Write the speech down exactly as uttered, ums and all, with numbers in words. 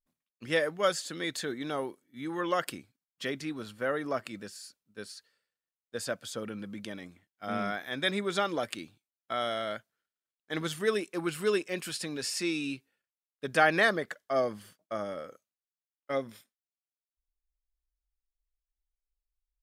Yeah, it was to me too. You know, you were lucky. J D was very lucky this this this episode in the beginning, uh, mm. and then he was unlucky. Uh, and it was really it was really interesting to see the dynamic of uh, of